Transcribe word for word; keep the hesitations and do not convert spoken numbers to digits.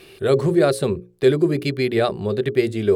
రఘు వ్యాసం తెలుగు వికీపీడియా మొదటి పేజీలో.